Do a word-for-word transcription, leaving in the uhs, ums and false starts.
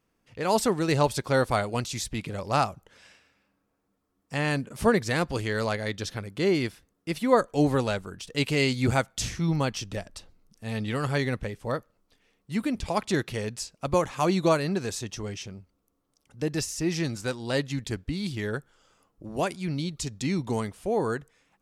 It also really helps to clarify it once you speak it out loud. And for an example here, like I just kind of gave, if you are over leveraged, aka you have too much debt and you don't know how you're going to pay for it, you can talk to your kids about how you got into this situation, the decisions that led you to be here, what you need to do going forward,